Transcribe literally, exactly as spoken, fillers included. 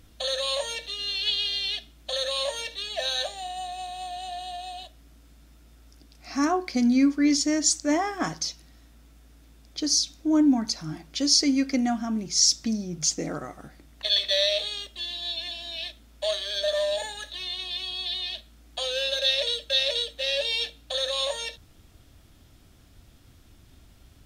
How can you resist that? Just one more time, just so you can know how many speeds there are.